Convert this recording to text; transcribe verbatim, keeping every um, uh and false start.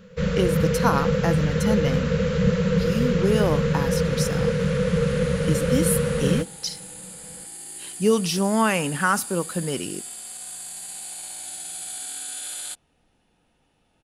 is the top as an attendant, you will ask yourself, is this it? You'll join hospital committees.